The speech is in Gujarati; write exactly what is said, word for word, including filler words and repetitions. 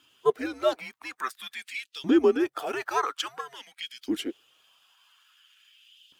આ ફિલ્મના ગીતની પ્રસ્તુતિથી તમે મને ખરેખર અચંબામાં મૂકી દીધો છે.